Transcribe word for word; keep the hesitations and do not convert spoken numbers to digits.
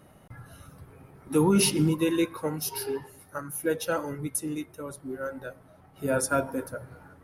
The wish immediately comes true, and Fletcher unwittingly tells Miranda he has had better.